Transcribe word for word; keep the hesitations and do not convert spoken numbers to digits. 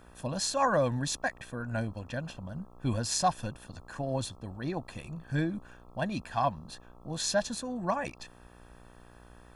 full of sorrow and respect for a noble gentleman who has suffered for the cause of the real king, who, when he comes, will set us all right.